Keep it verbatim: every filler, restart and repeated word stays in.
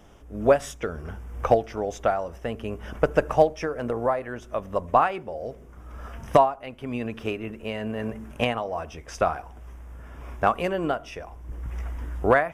Western cultural style of thinking, but the culture and the writers of the Bible thought and communicated in an analogic style. Now, in a nutshell, rational